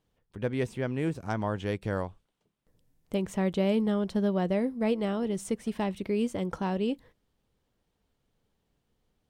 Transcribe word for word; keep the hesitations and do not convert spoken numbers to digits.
For W S U M News, I'm R J Carroll. Thanks, R J. Now into the weather. Right now it is sixty-five degrees and cloudy.